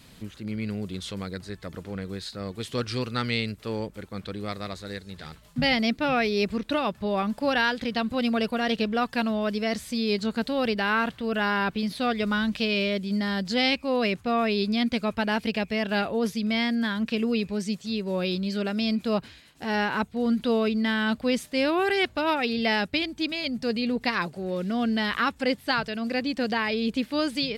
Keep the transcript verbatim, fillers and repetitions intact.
Gli ultimi minuti, insomma, Gazzetta propone questo, questo aggiornamento per quanto riguarda la Salernitana. Bene, poi purtroppo ancora altri tamponi molecolari che bloccano diversi giocatori, da Arthur a Pinsoglio ma anche Edin Dzeko, e poi niente Coppa d'Africa per Osimhen, anche lui positivo e in isolamento eh, appunto in queste ore. Poi il pentimento di Lukaku, non apprezzato e non gradito dai tifosi